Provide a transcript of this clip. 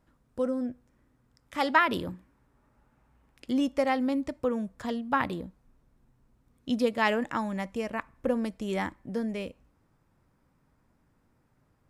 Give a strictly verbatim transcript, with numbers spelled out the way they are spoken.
por un calvario, literalmente por un calvario, y llegaron a una tierra prometida donde